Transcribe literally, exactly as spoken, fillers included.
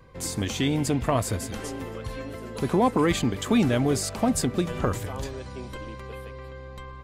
machines and processes. The cooperation between them was quite simply perfect.